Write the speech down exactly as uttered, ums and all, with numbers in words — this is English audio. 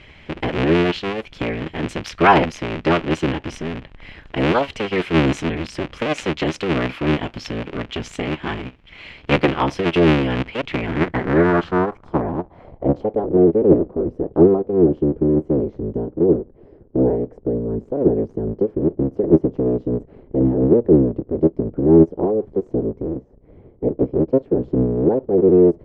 at Learn Russian with Kira and subscribe so you don't miss an episode. I love to hear from listeners, so please suggest a word for an episode or just say hi. You can also join me on Patreon at Learn Russian with Kira and check out my video course at unlocking russian pronunciation dot org, where I explain why some letters sound different in certain situations and how you can learn to predict and pronounce all of the subtleties. And if you teach Russian and you like my videos,